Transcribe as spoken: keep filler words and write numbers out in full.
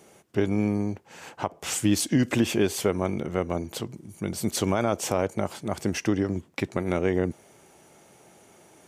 bin, hab, wie es üblich ist, wenn man, wenn man zu, mindestens zu meiner Zeit nach, nach dem Studium geht man in der Regel